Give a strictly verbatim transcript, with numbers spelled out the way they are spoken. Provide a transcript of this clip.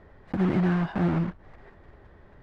for them in our home.